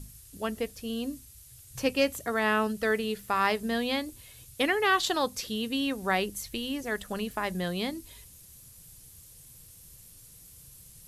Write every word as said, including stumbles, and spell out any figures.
one fifteen. Tickets around thirty-five million. International T V rights fees are twenty-five million.